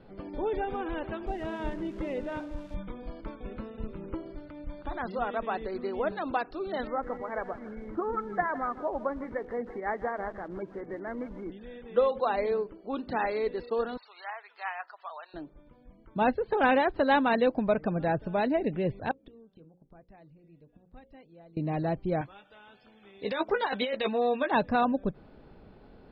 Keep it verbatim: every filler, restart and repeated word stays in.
Ku jama'a tambaya ni ke da. Kana so a raba daidai wannan ba tun yanzu aka fara ba. Tun dama ko ubangiji da kanshi ya jara haka mace da namiji dogwaye guntaye da sauransu ya riga ya kafa wannan. Masu saurari assalamu alaikum barkamu da asuba alheri Grace Abdu ke muku fata alheri da kuma fata iyali na lafiya. Idan kuna biye da mu muna kawo muku